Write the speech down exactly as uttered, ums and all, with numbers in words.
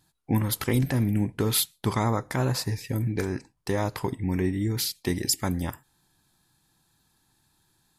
Unos treinta minutos duraba cada sesión del Teatro y Modillos de España.